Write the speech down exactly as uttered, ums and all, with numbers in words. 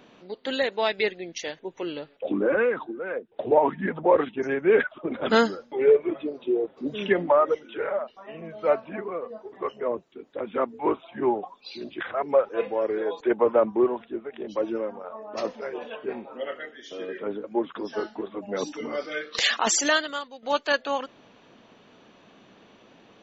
butunlay boy berguncha bu pulni. Qulay, qulay. Quloqqa yetib borish kerak-da. Bu yerda jimjit. Hech kim menimcha inisiativa ko'rmayapti. Tashabbus yo'q. Chunki hamma bori tepadan buyruq kelsa keyin bajaraman. Masalan, hech kim tashabbus ko'rsatmayapti. Aslida men bu bota to'g'ri